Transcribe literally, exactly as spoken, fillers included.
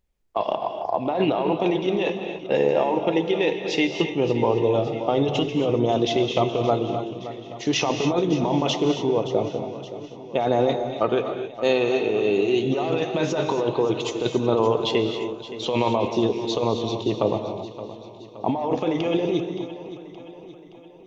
Aa, ben de Avrupa Ligi'ni e, Avrupa Ligi'ni şey tutmuyorum bu arada ya. Aynı tutmuyorum yani şey Şampiyonlar Ligi. Şu Şampiyonlar Ligi bambaşka bir kulvar kanka. Yani hani abi, e, yar etmezler kolay kolay küçük takımlar o şey son on altıyı son otuz ikiyi falan. Ama Avrupa Ligi öyle değil.